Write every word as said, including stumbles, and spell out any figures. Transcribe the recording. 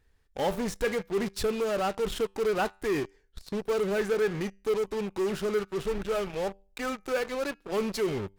অফিসটাকে পরিচ্ছন্ন আর আকর্ষক করে রাখতে সুপারভাইজারের নিত্য নতুন কৌশলের প্রশংসায় মক্কেল তো একেবারে পঞ্চমুখ।